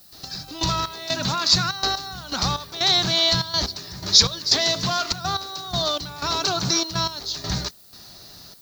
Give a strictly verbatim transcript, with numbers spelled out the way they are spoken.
মায়ের ভাষণ হবে রে আজ, চলছে বড়